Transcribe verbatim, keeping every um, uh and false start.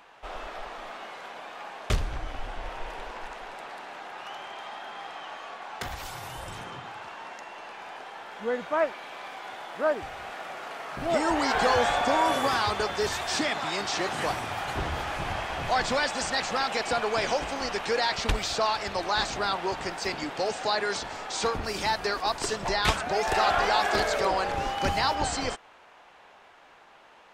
You ready to fight? Ready. Here we go, third round of this championship fight. All right, so as this next round gets underway, hopefully the good action we saw in the last round will continue. Both fighters certainly had their ups and downs, both got the offense going, but now we'll see if